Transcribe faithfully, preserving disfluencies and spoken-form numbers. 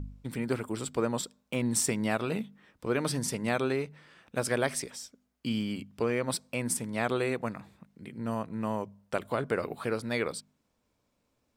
infinitos recursos, podemos enseñarle, podríamos enseñarle las galaxias y podríamos enseñarle, bueno, no, no tal cual, pero agujeros negros.